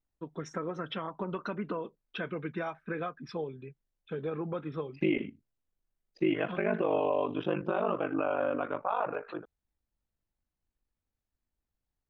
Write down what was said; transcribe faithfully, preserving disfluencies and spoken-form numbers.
su questa cosa, cioè, quando ho capito, cioè, proprio ti ha fregato i soldi, cioè, ti ha rubato i soldi. Sì, sì, mi ha Ah, no? fregato duecento euro per la, la caparra e poi